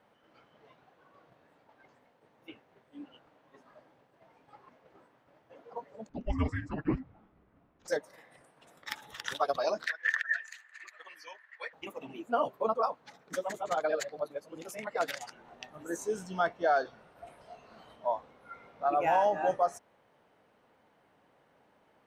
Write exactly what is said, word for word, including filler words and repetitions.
Certo. Você vai pagar pra ela? Oi? Não, ficou natural. Eu vou mostrar pra galera como as mulheres são bonitas sem maquiagem. Não precisa de maquiagem. Ó, tá na mão, bom passeio.